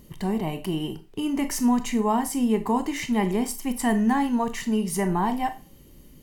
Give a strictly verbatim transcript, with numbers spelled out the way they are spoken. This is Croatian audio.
u toj regiji. Indeks moći u Aziji je godišnja ljestvica najmoćnijih zemalja